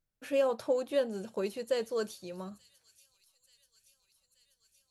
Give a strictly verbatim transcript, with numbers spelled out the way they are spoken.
是要偷卷子回去再做题吗？